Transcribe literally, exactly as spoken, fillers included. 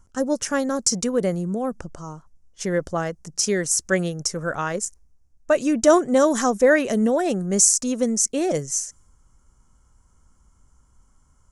"I will try not to do it any more, Papa," she replied, the tears springing to her eyes. "But you don't know how very annoying Miss Stevens is."